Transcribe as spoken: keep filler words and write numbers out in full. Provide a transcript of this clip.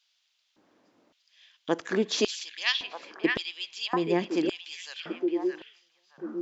отключи себя и переведи меня телевизор